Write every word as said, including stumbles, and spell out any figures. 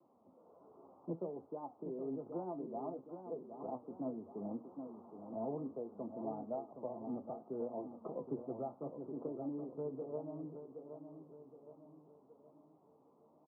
This old shaft here is grounded down. It's grounded down. There's no use to them. I wouldn't say something like that, apart from the fact that I'll cut a piece of brass off just in case I need it for a bit of energy.